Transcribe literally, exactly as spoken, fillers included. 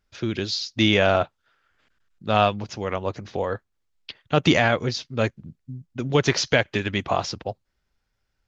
food is the uh, uh what's the word I'm looking for? Not the average, like the, what's expected to be possible.